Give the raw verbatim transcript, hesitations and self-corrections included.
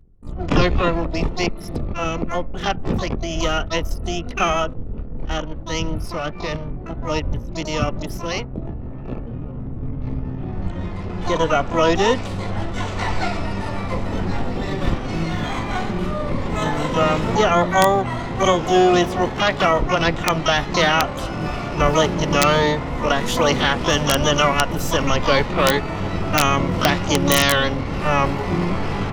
Gopro will be fixed. Um, I'll have to take the uh, S D card out of the thing so I can upload this video, obviously. Get it uploaded. And um, yeah, I'll, I'll, what I'll do is we'll pack up when I come back out, and I'll let you know what actually happened, and then I'll have to send my GoPro um, back in there and um,